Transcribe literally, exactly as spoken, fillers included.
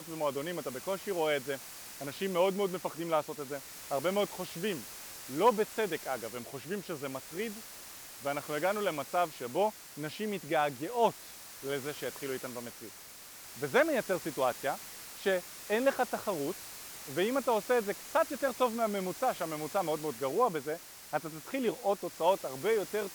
במועדונים אתה בקושי רואה את זה, אנשים מאוד מאוד מפחדים לעשות את זה, הרבה מאוד חושבים, לא בצדק אגב, הם חושבים שזה מטריד, ואנחנו הגענו למצב שבו נשים מתגעגעות לזה שהתחילו איתן במציאות. וזה מייצר סיטואציה שאין לך תחרות, ואם אתה עושה את זה קצת יותר טוב מהממוצע, שהממוצע מאוד מאוד גרוע בזה, אתה תתחיל לראות תוצאות הרבה יותר